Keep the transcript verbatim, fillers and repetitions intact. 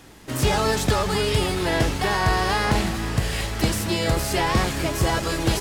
Делаю, чтобы иногда ты снился хотя бы мне.